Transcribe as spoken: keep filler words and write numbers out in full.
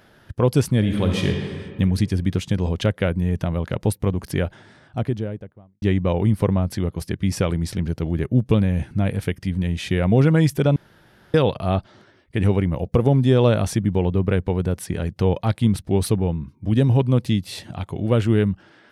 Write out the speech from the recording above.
Procesne rýchlejšie, nemusíte zbytočne dlho čakať, nie je tam veľká postprodukcia. A keďže aj tak vám ide iba o informáciu, ako ste písali, myslím, že to bude úplne najefektívnejšie. A môžeme ísť teda na diel. A keď hovoríme o prvom diele, asi by bolo dobré povedať si aj to, akým spôsobom budem hodnotiť, ako uvažujem.